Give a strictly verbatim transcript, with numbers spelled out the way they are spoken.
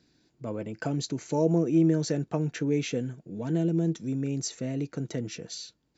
But when it comes to formal emails and punctuation, one element remains fairly contentious.